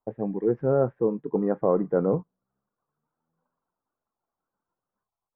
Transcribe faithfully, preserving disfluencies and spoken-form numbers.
Las hamburguesas son tu comida favorita, ¿no?